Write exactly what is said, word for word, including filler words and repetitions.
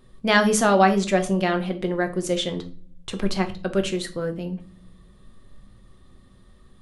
Now he saw why his dressing gown had been requisitioned, to protect a butcher's clothing.